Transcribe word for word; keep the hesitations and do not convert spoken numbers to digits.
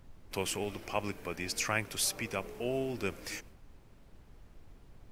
Also all the public bodies trying to speed up all the